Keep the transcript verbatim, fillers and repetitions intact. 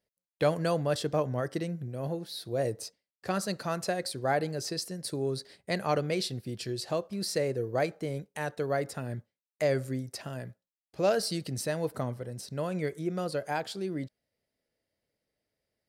Don't know much about marketing? No sweat. Constant Contact's writing assistant tools and automation features help you say the right thing at the right time every time. Plus, you can send with confidence, knowing your emails are actually reaching